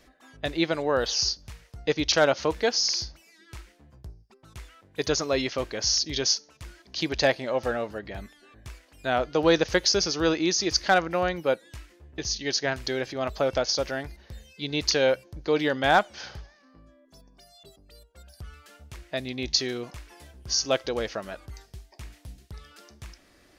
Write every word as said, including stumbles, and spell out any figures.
And even worse, if you try to focus, it doesn't let you focus. You just keep attacking over and over again. Now, the way to fix this is really easy. It's kind of annoying, but it's, you're just going to have to do it if you want to play without stuttering. You need to go to your map, and you need to select away from it.